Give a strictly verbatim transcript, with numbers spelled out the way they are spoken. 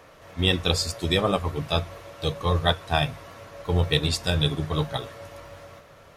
Mientras estudiaba en la facultad, tocó ragtime como pianista en el grupo local.